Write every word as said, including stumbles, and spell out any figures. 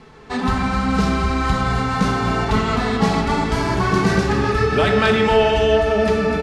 Like mighty more